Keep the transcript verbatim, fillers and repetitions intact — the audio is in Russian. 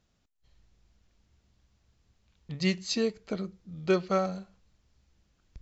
детектор два